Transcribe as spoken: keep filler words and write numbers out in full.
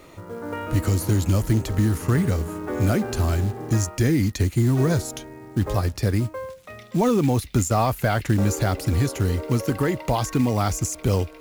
Because there's nothing to be afraid of. Nighttime is day taking a rest, replied Teddy. One of the most bizarre factory mishaps in history was the Great Boston Molasses Spill,